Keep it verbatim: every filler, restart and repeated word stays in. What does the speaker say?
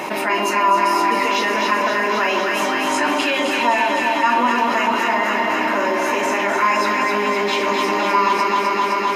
a friend's house because she doesn't have her lights. Some kids have not wanted to play with her because they said her eyes were green and she looked at the mom.